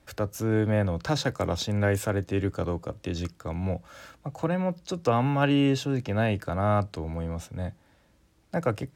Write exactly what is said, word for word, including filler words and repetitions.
ふたつめの他者から信頼されているかどうかっていう実感も、まあ、これもちょっとあんまり正直ないかなと思いますね。なんか結